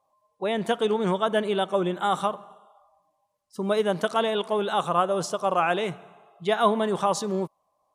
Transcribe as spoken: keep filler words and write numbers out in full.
وينتقل منه غدا إلى قول آخر، ثم إذا انتقل إلى القول الآخر هذا واستقر عليه جاءه من يخاصمه